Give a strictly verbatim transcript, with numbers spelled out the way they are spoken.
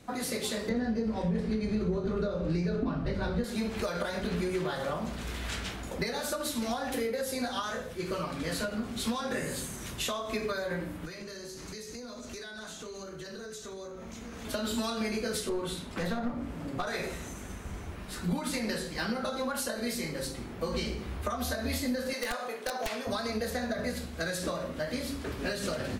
This section, and then obviously we will go through the legal context. I'm just give, uh, trying to give you background. There are some small traders in our economy, yes or no? Small traders, shopkeeper, vendors, this you know, kirana store, general store, some small medical stores, yes or no? Alright. Goods industry, I'm not talking about service industry. Okay. From service industry, they have picked up only one industry, and that is restaurant. That is restaurant.